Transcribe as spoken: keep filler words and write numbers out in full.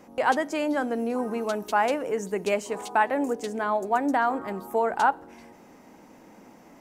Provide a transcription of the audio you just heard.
The other change on the new V fifteen is the gear shift pattern, which is now one down and four up.